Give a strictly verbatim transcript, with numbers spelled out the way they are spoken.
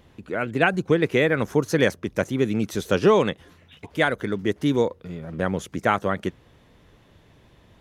al di là di quelle che erano forse le aspettative di inizio stagione. È chiaro che l'obiettivo, eh, abbiamo ospitato anche